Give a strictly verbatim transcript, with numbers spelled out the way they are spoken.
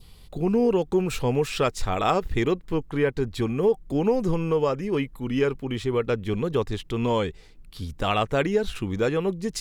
কোনওরকম সমস্যা ছাড়া ফেরত প্রক্রিয়াটার জন্য কোনও ধন্যবাদই ওই কুরিয়ার পরিষেবাটার জন্য যথেষ্ট নয়। কী তাড়াতাড়ি আর সুবিধাজনক যে